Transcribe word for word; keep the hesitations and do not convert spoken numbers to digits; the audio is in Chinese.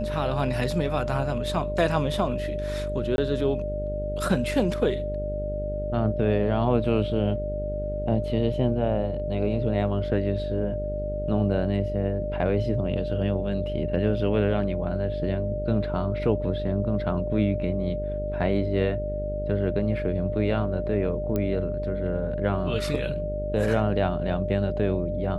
差的话，你还是没法带他们上带他们上去，我觉得这就很劝退。嗯，对，然后就是，呃，其实现在那个英雄联盟设计师弄的那些排位系统也是很有问题，他就是为了让你玩的时间更长，受苦时间更长，故意给你排一些就是跟你水平不一样的队友，故意就是让恶心人，对，让两两边的队伍一样。